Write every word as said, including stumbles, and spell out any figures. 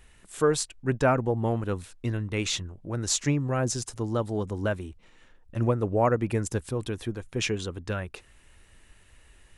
First redoubtable moment of inundation, when the stream rises to the level of the levee, and when the water begins to filter through the fissures of a dike.